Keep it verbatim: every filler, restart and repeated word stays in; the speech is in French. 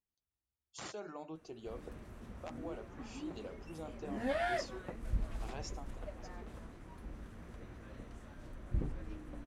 Seul l'endothélium, paroi la plus fine et la plus interne du vaisseau, reste intacte.